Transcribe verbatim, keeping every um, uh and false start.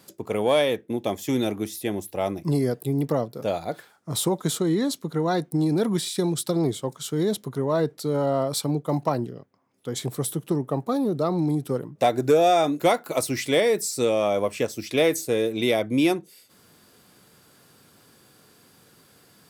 покрывает, ну, там, всю энергосистему страны. Нет, неправда. Так. СОК СОЕС покрывает не энергосистему страны, СОК СОЕС покрывает э, саму компанию. То есть инфраструктуру компанию, да, мы мониторим. Тогда как осуществляется, вообще осуществляется ли обмен